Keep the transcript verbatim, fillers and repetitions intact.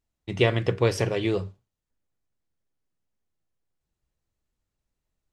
Definitivamente puede ser de ayuda.